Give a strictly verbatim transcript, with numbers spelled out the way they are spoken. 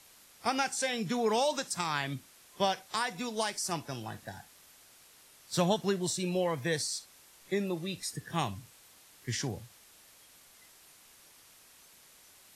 I'm not saying do it all the time, but I do like something like that. So hopefully we'll see more of this in the weeks to come, for sure.